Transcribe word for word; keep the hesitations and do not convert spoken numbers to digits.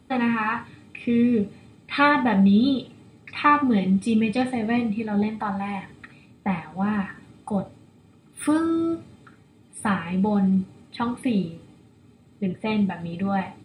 นะคะคือธาตุแบบนี้ธาตุเหมือน G major เซเว่นที่เราเล่นตอนแรกแต่ว่ากดฟึ้งสายบนช่องสี่หนึ่งเส้นแบบนี้ด้วย